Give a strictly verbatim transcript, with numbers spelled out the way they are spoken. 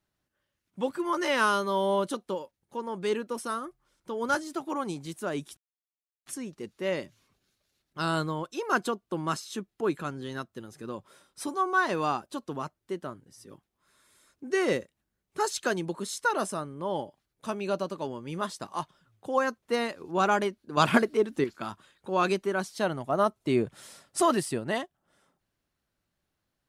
僕もねあのー、ちょっとこのベルトさんと同じところに実は行き着いてて、あのー、今ちょっとマッシュっぽい感じになってるんですけど、その前はちょっと割ってたんですよ。で確かに僕設楽さんの髪型とかも見ました。あ、こうやって割られ割られてるというか、こう上げてらっしゃるのかなっていう。そうですよね。